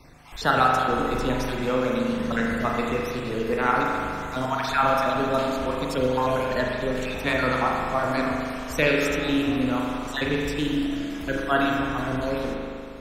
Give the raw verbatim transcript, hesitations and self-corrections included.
Shout out to A T M Studio and A T M Studio that I I want to shout out to everyone who's working so hard at the ten or the art department, sales team, you know, executive team, everybody from underway.